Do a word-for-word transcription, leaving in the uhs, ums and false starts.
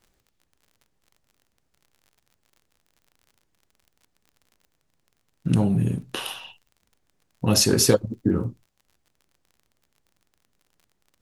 Non, mais ouais, c'est c'est ridicule, hein.